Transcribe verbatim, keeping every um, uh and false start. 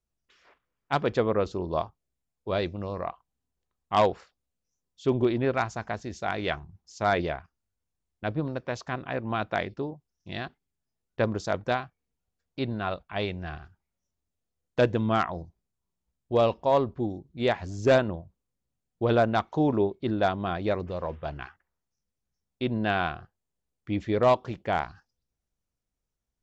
Apa jawab Rasulullah? Wahai Ibnu Auf, sungguh ini rasa kasih sayang saya. Nabi meneteskan air mata itu, ya, dan bersabda, innal aina tadma'u wal qalbu yahzanu wala naqulu illa ma yarda rabbana. Inna bifiraqika